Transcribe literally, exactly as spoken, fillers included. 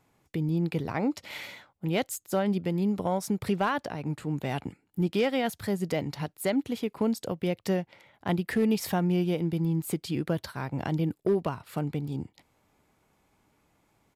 Benin gelangt. Und jetzt sollen die Benin-Bronzen Privateigentum werden. Nigerias Präsident hat sämtliche Kunstobjekte an die Königsfamilie in Benin City übertragen, an den Oba von Benin.